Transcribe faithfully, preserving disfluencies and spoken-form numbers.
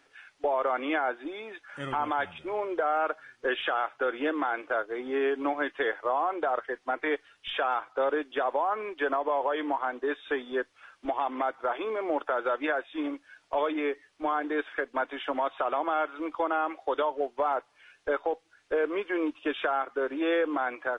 بارانی عزیز همکنون در شهرداری منطقه نه تهران در خدمت شهردار جوان جناب آقای مهندس سید محمد رحیم مرتضوی هستیم. آقای مهندس خدمت شما سلام عرض می کنم، خدا قوت. خب میدونید که شهرداری منطقه